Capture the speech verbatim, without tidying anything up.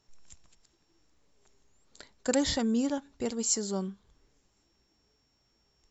крыша мира первый сезон